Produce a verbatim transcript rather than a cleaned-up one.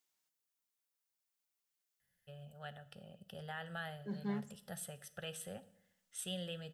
Eh, bueno, que, que el alma de- del Uh-huh. artista se exprese sin límites